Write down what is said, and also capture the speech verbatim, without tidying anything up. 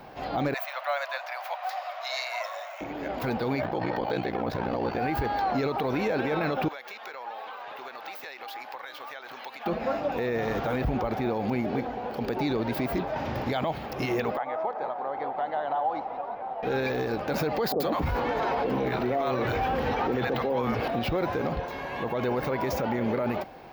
ha merecido claramente el triunfo. Y frente a un equipo muy potente como es el Nuevo de Tenerife. Y el otro día, el viernes, no estuve aquí, pero lo, tuve noticia y lo seguí por redes sociales un poquito. Eh, también fue un partido muy, muy competido, difícil, y ganó. Y el Lukanga es fuerte, la prueba es que Lukanga ha ganado hoy eh, el tercer puesto, ¿no? El rival que le tocó en suerte, ¿no? Lo cual demuestra que es también un gran equipo.